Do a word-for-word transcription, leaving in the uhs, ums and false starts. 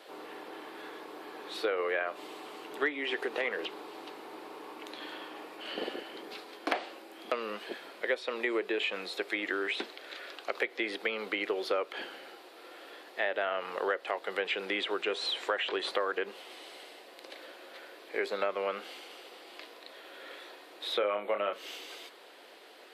So yeah, reuse your containers. Um, I got some new additions to feeders. I picked these bean beetles up at um, a reptile convention. These were just freshly started. Here's another one. So I'm gonna